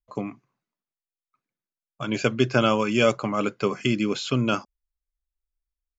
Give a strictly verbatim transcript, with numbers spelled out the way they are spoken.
وأن يثبتنا وإياكم على التوحيد والسنة